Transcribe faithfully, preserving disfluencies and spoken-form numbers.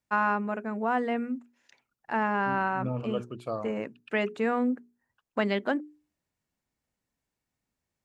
a Morgan Wallen, Mm, a no, no lo he escuchado. este, Brett Young. Bueno, él con